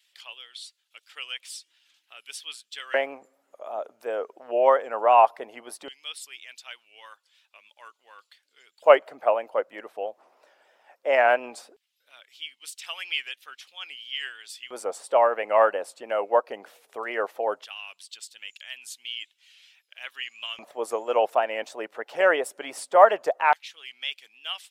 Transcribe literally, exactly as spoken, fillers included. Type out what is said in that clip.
colors, acrylics. Uh, this was during uh, the war in Iraq, and he was doing mostly anti-war um, artwork. Quite compelling, quite beautiful. And uh, he was telling me that for twenty years he was a starving artist, you know, working three or four jobs just to make ends meet. Every month was a little financially precarious, but he started to actually make enough